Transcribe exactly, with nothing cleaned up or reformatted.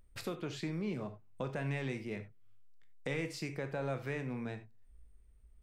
αυτό το σημείο όταν έλεγε «Έτσι καταλαβαίνουμε